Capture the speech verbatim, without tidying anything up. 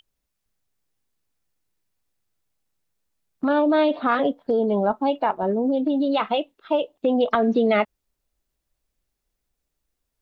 ไม่ไม่ค้างอีกคืนหนึ่งแล้วค่อยกลับวันรุ่งขึ้นที่ที่อยากให้ให้จริงๆเอาจริงๆนะ